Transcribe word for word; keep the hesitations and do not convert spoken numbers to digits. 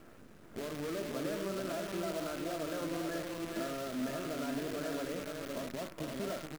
और वो लोग भले उन्होंने लाल किला बना दिया, भले उन्होंने महल बना लिए बड़े बड़े और बहुत खूबसूरत,